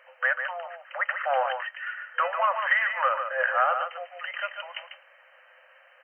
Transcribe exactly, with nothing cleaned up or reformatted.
Vento muito forte. Então uma vírgula errada complica tudo.